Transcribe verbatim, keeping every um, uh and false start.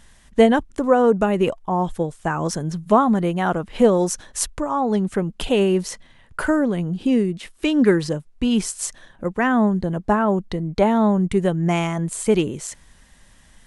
Then up the road by the awful thousands, vomiting out of hills, sprawling from caves, curling huge fingers of beasts around and about and down to the man cities.